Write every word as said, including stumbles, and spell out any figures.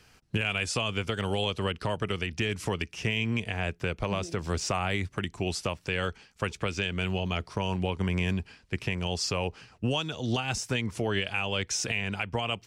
Yeah, and I saw that they're going to roll out the red carpet, or they did, for the King at the Palais de Versailles. Pretty cool stuff there. French President Emmanuel Macron welcoming in the King also. One last thing for you, Alex, and I brought up